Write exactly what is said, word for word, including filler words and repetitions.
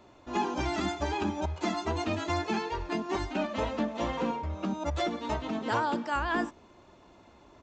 La casa